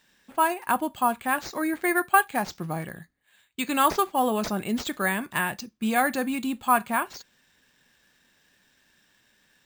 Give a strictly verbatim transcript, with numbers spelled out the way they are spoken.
Spotify, Apple Podcasts, or your favorite podcast provider. You can also follow us on Instagram at B R W D Podcast